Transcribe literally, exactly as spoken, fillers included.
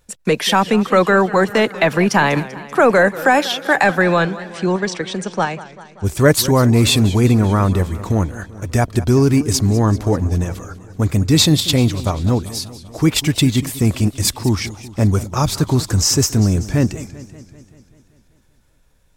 Make shopping Kroger worth it every time. Kroger, fresh for everyone. Fuel restrictions apply. With threats to our nation waiting around every corner, adaptability is more important than ever. When conditions change without notice, quick strategic thinking is crucial. And with obstacles consistently impending,